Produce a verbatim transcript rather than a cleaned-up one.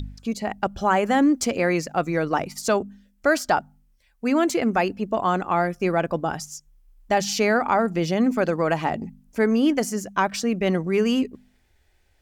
you to apply them to areas of your life. So first up, we want to invite people on our theoretical bus that share our vision for the road ahead. For me, this has actually been really